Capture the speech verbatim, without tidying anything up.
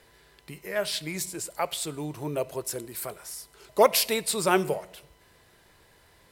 die er schließt, ist absolut hundertprozentig Verlass. Gott steht zu seinem Wort.